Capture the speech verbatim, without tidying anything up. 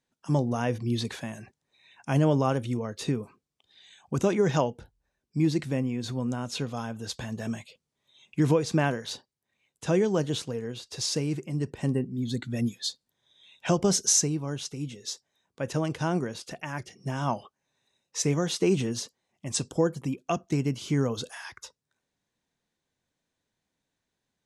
I'm a live music fan. I know a lot of you are too. Without your help, music venues will not survive this pandemic. Your voice matters. Tell your legislators to save independent music venues. Help us save our stages by telling Congress to act now. Save our stages and support the updated HEROES Act.